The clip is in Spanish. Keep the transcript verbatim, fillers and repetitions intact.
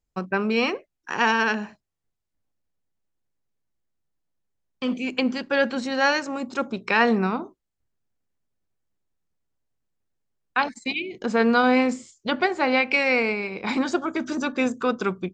¿O también? Ah, en ti- en tu- pero tu ciudad es muy tropical, ¿no? Ah, sí, o sea, no es, yo pensaría que, ay, no sé por qué pienso que es como tropical.